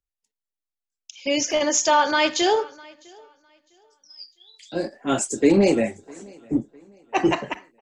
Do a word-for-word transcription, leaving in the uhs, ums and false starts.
Who's going to start, Nigel? Oh, it has to be me then.